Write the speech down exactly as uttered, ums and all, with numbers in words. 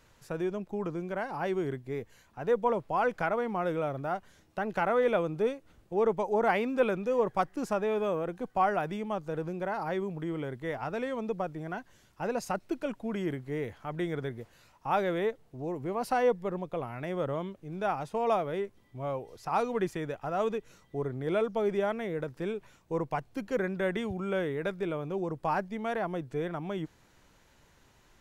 சதவீதம் கூடுதுங்கிற ஆய்வு இருக்குது. அதே போல் பால் கறவை மாடுகளாக இருந்தால் தன் கறவையில் வந்து ஒரு ப ஒரு ஐந்துலேருந்து ஒரு பத்து சதவீதம் வரைக்கும் பால் அதிகமாக தருதுங்கிற ஆய்வு முடிவில் இருக்குது. அதுலேயும் வந்து பார்த்திங்கன்னா அதில் சத்துக்கள் கூடியிருக்கு அப்படிங்கிறது இருக்குது. ஆகவே ஒரு விவசாய பெருமக்கள் அனைவரும் இந்த அசோலாவை சாகுபடி செய்து, அதாவது ஒரு நிழல் பகுதியான இடத்தில் ஒரு பத்துக்கு ரெண்டு அடி உள்ள இடத்துல வந்து ஒரு பாத்தி மாதிரி அமைத்து நம்ம